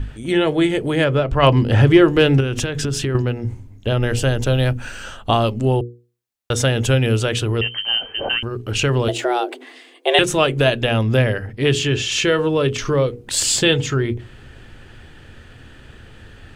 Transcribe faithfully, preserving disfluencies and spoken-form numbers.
You know, we we have that problem. Have you ever been to Texas? You ever been down there, San Antonio? Uh, well, San Antonio is actually where a Chevrolet truck, and it's like that down there. It's just Chevrolet truck century.